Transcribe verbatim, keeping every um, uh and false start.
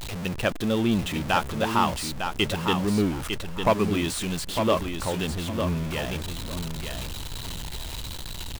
had been kept in a lean-to back of the house. It had been removed, probably as soon as Kiluk called in his wound gang.